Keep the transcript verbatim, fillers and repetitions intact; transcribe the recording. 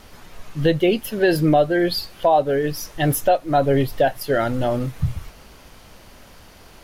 The dates of his mother's, father's, and stepmother's deaths are unknown.